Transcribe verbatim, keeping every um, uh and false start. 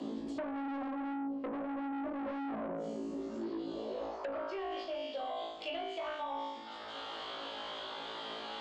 Continuo dicendo che non siamo